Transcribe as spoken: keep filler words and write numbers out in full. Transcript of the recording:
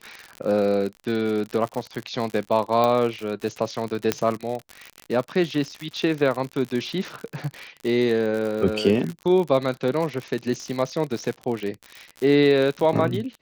euh, de, de la construction des barrages, des stations de dessalement. Et après, j'ai switché vers un peu de chiffres. Et euh, Ok. du coup, bah, maintenant, je fais de l'estimation de ces projets. Et euh, toi, Manil,